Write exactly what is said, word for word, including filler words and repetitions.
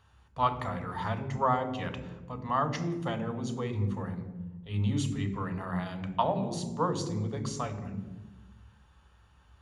Potgieter hadn't arrived yet, but Marjorie Fenner was waiting for him, a newspaper in her hand, almost bursting with excitement.